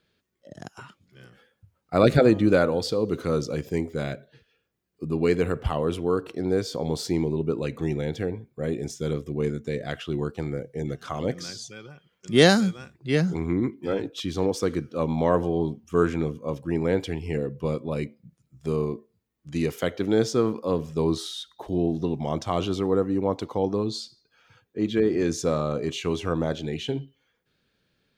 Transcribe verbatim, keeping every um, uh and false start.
Yeah. Yeah. I like how they do that also, because I think that the way that her powers work in this almost seem a little bit like Green Lantern, right? Instead of the way that they actually work in the in the comics. Didn't I say that? Didn't yeah, I say that? yeah, mm-hmm, yeah. Right. She's almost like a, a Marvel version of, of Green Lantern here, but like the the effectiveness of of those cool little montages or whatever you want to call those, A J, is uh, it shows her imagination.